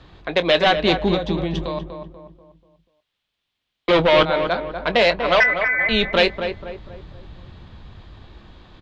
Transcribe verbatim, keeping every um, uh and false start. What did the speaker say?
అంటే మెజారిటీ ఎక్కువగా చూపించుకో అంటే ఈ